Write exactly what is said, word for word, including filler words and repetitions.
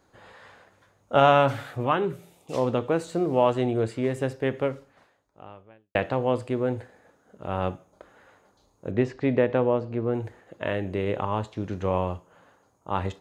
Uh, one of the question was in your C S S paper, uh, when data was given, uh, discrete data was given, and they asked you to draw a